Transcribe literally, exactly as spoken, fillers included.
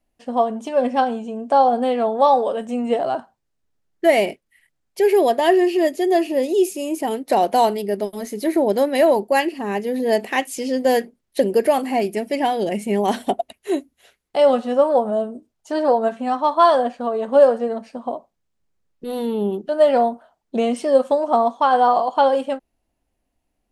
时候，你基本上已经到了那种忘我的境界了。对，就是我当时是真的是一心想找到那个东西，就是我都没有观察，就是它其实的整个状态已经非常恶心了。哎，我觉得我们就是我们平常画画的时候也会有这种时候，嗯，就那种连续的疯狂画到画到一天